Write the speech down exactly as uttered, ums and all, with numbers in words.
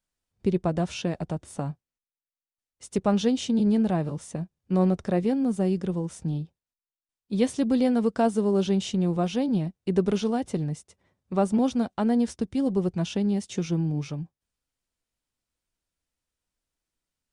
перепадавшее от отца. Степан женщине не нравился, но он откровенно заигрывал с ней. Если бы Лена выказывала женщине уважение и доброжелательность, возможно, она не вступила бы в отношения с чужим мужем.